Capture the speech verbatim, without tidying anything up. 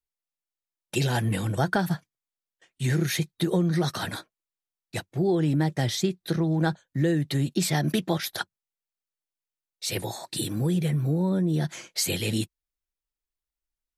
Tilanne on vakava. Jyrsitty on lakana. Ja puolimätä sitruuna löytyi isän piposta. Se vohkii muiden muonia, se levittää.